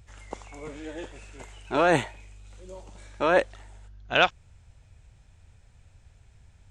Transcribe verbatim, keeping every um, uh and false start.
On va virer parce que... Ouais. Ouais. Alors